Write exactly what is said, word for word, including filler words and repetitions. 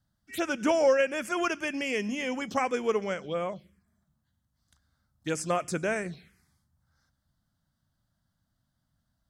to the door, and if it would have been me and you, we probably would have went, well, guess not today.